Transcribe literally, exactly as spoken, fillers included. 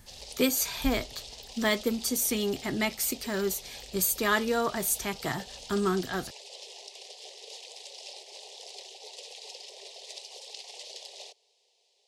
This hit led them to sing at Mexico's Estadio Azteca, among others.